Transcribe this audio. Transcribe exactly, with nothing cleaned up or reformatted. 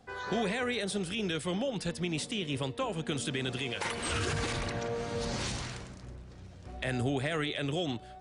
Hoe Harry en zijn vrienden vermomd het ministerie van Toverkunsten binnendringen. En hoe Harry en Ron